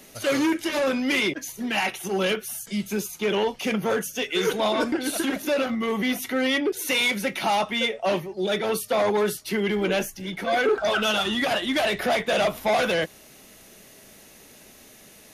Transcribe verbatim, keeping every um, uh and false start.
So you telling me smacks lips, eats a Skittle, converts to Islam, shoots at a movie screen, saves a copy of Lego Star Wars two to an S D card? Oh no no, you gotta you gotta crack that up farther.